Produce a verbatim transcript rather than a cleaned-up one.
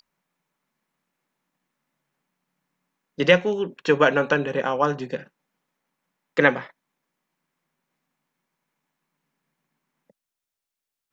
Jadi aku coba nonton dari awal juga. Kenapa?